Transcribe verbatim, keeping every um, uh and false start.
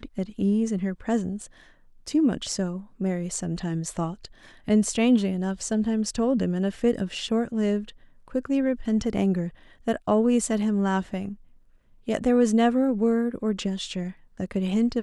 at ease in her presence, too much so, Mary sometimes thought, and strangely enough sometimes told him in a fit of short-lived, quickly repented anger that always set him laughing. Yet there was never a word or gesture that could hint of